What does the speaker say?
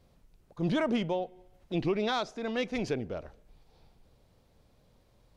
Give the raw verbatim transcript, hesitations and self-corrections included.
Computer people, including us, didn't make things any better.